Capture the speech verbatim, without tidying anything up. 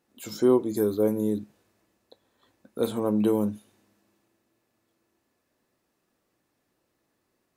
to fill because I need, that's what I'm doing.